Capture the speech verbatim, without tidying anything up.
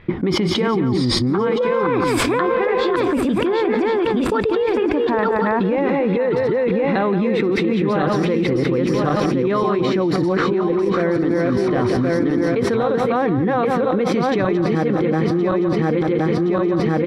Missus Jones. Oh, yes, Jones. I heard she was pretty good. What do you think of her? Yeah, good. Yeah, our usual teacher was subjective. He always shows us cool experiments and stuff. It's a lot of fun. No, Missus Jones had it, Missus Jones had it, Missus Jones had